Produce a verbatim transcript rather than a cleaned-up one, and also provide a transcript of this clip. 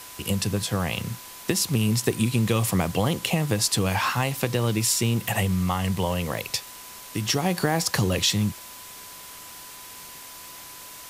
into the terrain. This means that you can go from a blank canvas to a high-fidelity scene at a mind-blowing rate. The Dry Grass Collection